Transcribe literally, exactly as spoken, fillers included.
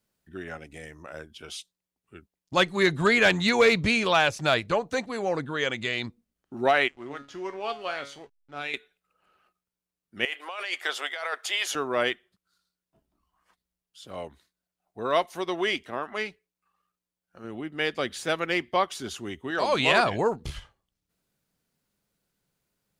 agree on a game. I just would... like we agreed on U A B last night. Don't think we won't agree on a game. Right. We went two and one last night. Made money because we got our teaser right. So we're up for the week, aren't we? I mean, we've made like seven, eight bucks this week. We are. Oh loaded. Yeah, we're.